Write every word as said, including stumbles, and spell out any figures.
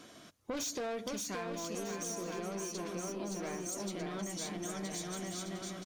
هشدار که سرمایه سودای جهان عمر است، چنانش چنانش